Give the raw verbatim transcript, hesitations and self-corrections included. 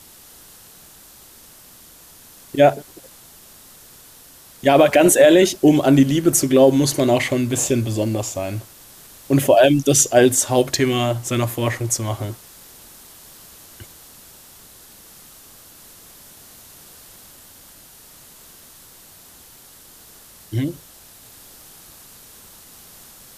Ja, ja, aber ganz ehrlich, um an die Liebe zu glauben, muss man auch schon ein bisschen besonders sein. Und vor allem das als Hauptthema seiner Forschung zu machen. Mhm.